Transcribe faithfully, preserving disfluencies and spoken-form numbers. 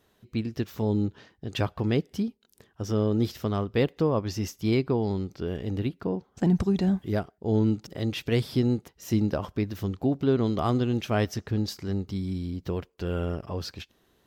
Bilder von Giacometti, also nicht von Alberto, aber es ist Diego und äh, Enrico. Seine Brüder. Ja, und entsprechend sind auch Bilder von Gubler und anderen Schweizer Künstlern, die dort äh, ausgestellt sind.